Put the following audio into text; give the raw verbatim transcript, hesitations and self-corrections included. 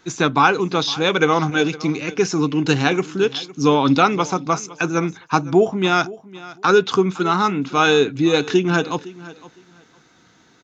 ist der Ball unter Schwäbe, der war auch noch in der richtigen Ecke, ist er so drunter hergeflitscht. So, und dann, was hat, was, also dann hat Bochum ja alle Trümpfe in der Hand, weil wir kriegen halt oft